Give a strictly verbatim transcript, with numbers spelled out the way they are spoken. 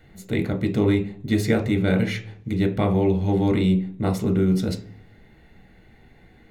z tej kapitoly desiaty verš, kde Pavol hovorí nasledujúce.